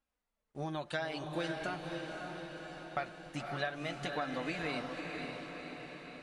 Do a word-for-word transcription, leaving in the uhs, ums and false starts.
uno cae en cuenta, particularmente cuando vive